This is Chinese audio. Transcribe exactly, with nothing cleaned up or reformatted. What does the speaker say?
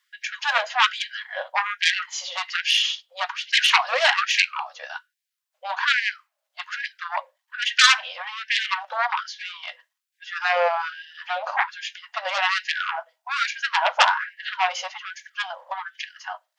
真正的做厉害的人，光是其实就是也不是最少，有点要水嘛，我觉得。我看也不是很多，特别是巴黎，就是因为比人多嘛，所以我觉得人口就是变得越来越杂了。我也是在南法看到一些非常纯正的光人者，像